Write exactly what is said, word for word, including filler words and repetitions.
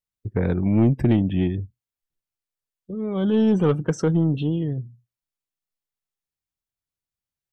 Cara, muito lindinha. Ah, olha isso, ela fica sorrindinha.